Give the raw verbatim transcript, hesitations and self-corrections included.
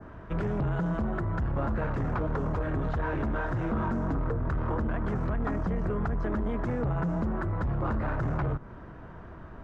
Wakati mtoto kwenu chai maziwa, unajifanya chizi umechanganyikiwa. Wakati